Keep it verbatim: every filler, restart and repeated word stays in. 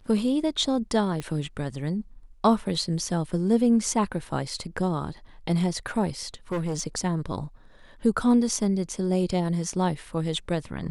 For he that shall die for his brethren offers himself a living sacrifice to God, and has Christ for his example, who condescended to lay down his life for his brethren.